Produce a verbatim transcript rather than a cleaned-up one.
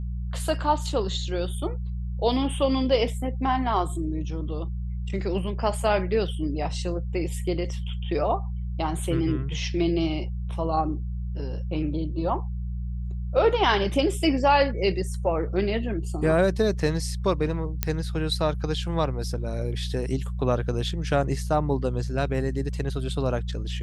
Kısa kas çalıştırıyorsun. Onun sonunda esnetmen lazım vücudu. Çünkü uzun kaslar biliyorsun yaşlılıkta iskeleti tutuyor. Yani Hı senin hı. düşmeni falan e, engelliyor. Öyle yani tenis de güzel e, bir spor. Öneririm Ya sana. evet evet, tenis spor. Benim tenis hocası arkadaşım var mesela. İşte ilkokul arkadaşım. Şu an İstanbul'da mesela belediyede tenis hocası olarak çalışıyor.